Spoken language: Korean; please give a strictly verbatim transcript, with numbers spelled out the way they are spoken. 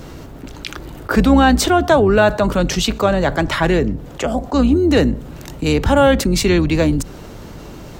그동안 칠월달 올라왔던 그런 주식과는 약간 다른 조금 힘든 예, 팔월 증시를 우리가 이제